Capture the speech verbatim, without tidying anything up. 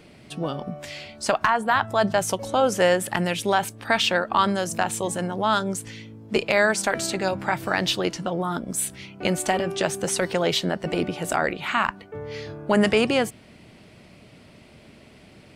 womb. So as that blood vessel closes and there's less pressure on those vessels in the lungs, the air starts to go preferentially to the lungs instead of just the circulation that the baby has already had. When the baby is